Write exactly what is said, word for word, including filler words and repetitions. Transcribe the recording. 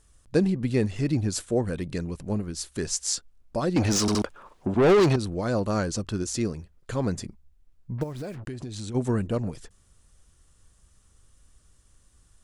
Then he began hitting his forehead again with one of his fists, biting his lip, rolling his wild eyes up to the ceiling, commenting, "But that business is over and done with.